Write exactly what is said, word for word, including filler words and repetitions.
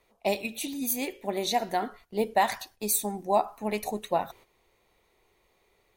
est utilisé pour les jardins, les parcs et son bois pour les trottoirs.